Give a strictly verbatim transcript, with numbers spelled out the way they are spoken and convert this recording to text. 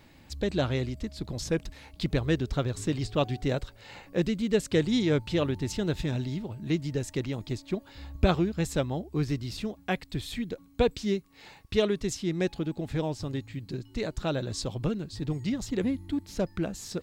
de la réalité de ce concept qui permet de traverser l'histoire du théâtre. Des didascalies, Pierre Le Tessier en a fait un livre, Les didascalies en question, paru récemment aux éditions Actes Sud Papier. Pierre Le Tessier, maître de conférences en études théâtrales à la Sorbonne, c'est donc dire s'il avait toute sa place